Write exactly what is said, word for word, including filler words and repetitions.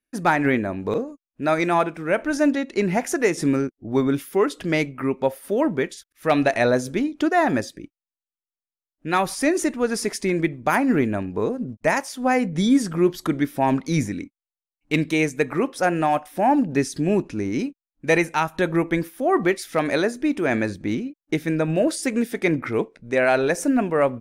is binary number. Now in order to represent it in hexadecimal, we will first make group of four bits from the L S B to the M S B. Now since it was a sixteen bit binary number, that's why these groups could be formed easily. In case the groups are not formed this smoothly, that is after grouping four bits from L S B to M S B, if in the most significant group there are lesser number of